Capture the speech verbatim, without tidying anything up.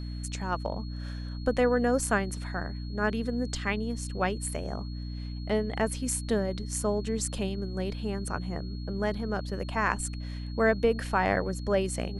travel, but there were no signs of her, not even the tiniest white sail, and as he stood, soldiers came and laid hands on him and led him up to the cask, where a big fire was blazing.